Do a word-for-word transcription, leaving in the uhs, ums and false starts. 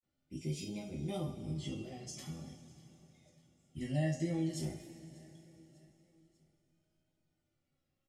Because you never know when's your last time. Your last day on this earth.